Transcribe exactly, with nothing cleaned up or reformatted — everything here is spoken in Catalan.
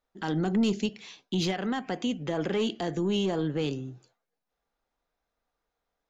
el Magnífic i germà petit del rei Eduí el Vell.